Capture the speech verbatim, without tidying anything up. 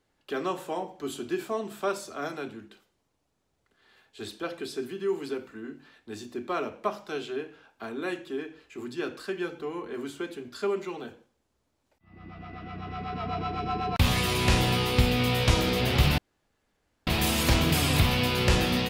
qu'un enfant peut se défendre face à un adulte. J'espère que cette vidéo vous a plu. N'hésitez pas à la partager, à liker. Je vous dis à très bientôt et vous souhaite une très bonne journée.